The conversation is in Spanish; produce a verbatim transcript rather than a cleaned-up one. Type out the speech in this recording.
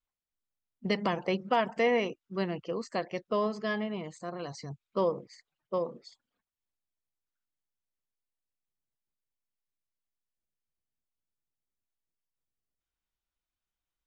De parte y parte de, bueno, hay que buscar que todos ganen en esta relación, todos, todos.